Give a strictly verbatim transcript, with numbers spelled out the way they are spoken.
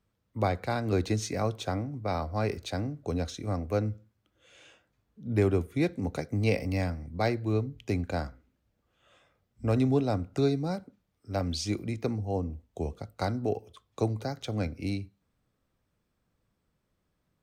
bài ca Người chiến sĩ áo trắng và Hoa hệ trắng của nhạc sĩ Hoàng Vân đều được viết một cách nhẹ nhàng, bay bướm, tình cảm. Nó như muốn làm tươi mát, làm dịu đi tâm hồn của các cán bộ công tác trong ngành y.